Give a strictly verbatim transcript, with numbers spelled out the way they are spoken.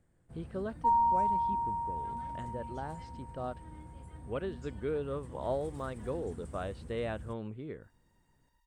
He collected quite a heap of gold, and at last he thought, "What is the good of all my gold if I stay at home here?"